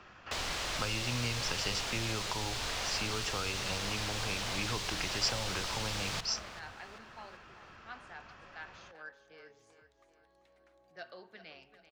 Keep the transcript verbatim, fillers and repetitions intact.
By using names such as Phil Yoko, Siwa Choi, and Lim Bong Heng, we hope to capture some of the common names. Uh, I wouldn't call it a proof of concept, but that short is the opening